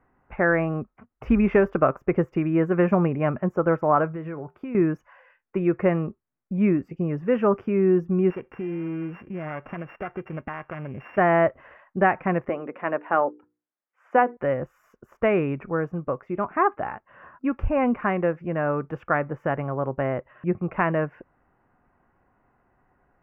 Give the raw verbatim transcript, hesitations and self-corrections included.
pairing T V shows to books, because T V is a visual medium, and so there's a lot of visual cues that you can use. You can use visual cues, music cues, you know, kind of stuff that's in the background in the set, that kind of thing to kind of help set this stage, whereas in books you don't have that. You can kind of, you know, describe the setting a little bit. You can kind of